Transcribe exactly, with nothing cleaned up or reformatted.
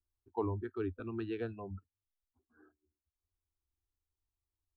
Colombia, que ahorita no me llega el nombre.